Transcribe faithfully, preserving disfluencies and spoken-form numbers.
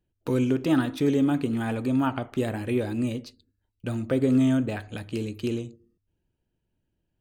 Pol lutino acholi ma kinywalogi mwaka pyera aryo angec dong pe gingeo dek lakilikili.